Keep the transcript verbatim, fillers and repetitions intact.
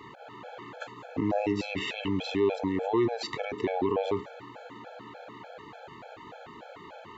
Найди фильм «Звездные войны. Скрытая угроза».